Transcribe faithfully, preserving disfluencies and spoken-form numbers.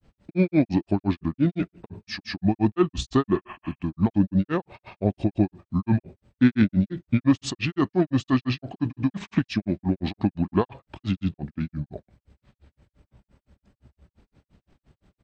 onze horloges de ligne sur, sur modèle de celle de l'ordonnière entre Le Mans et Ligné. Il ne s'agit encore de, de réflexion selon Jean-Claude Boulard, président du Pays du Mans.